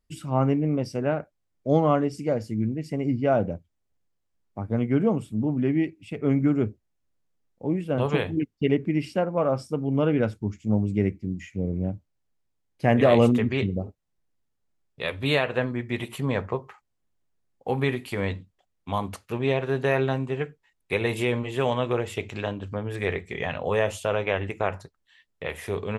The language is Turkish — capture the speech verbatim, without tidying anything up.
yüz hanenin mesela on hanesi gelse günde seni ihya eder. Bak hani görüyor musun? Bu bile bir şey öngörü. O yüzden çok Tabii. büyük kelepir işler var. Aslında bunlara biraz koşturmamız gerektiğini düşünüyorum ya. Kendi Ya alanım işte bir dışında. ya bir yerden bir birikim yapıp o birikimi mantıklı bir yerde değerlendirip geleceğimizi ona göre şekillendirmemiz gerekiyor. Yani o yaşlara geldik artık. Ya şu